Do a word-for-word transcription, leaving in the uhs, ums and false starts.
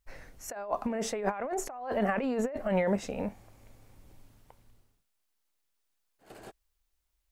So I'm going to show you how to install it and how to use it on your machine.